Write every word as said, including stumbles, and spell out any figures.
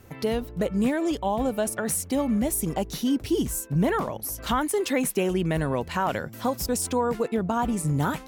But nearly all of us are still missing a key piece: minerals. Concentrate's Daily Mineral Powder helps restore what your body's not